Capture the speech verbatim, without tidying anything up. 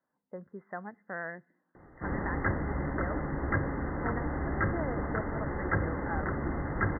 Thank you so much for coming back to the show. And I wanted to give a little preview of